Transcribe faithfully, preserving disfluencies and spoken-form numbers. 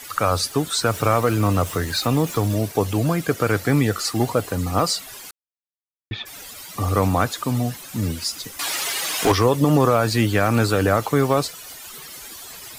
В подкасту все правильно написано, тому подумайте перед тим, як слухати нас в громадському місці. У жодному разі я не залякую вас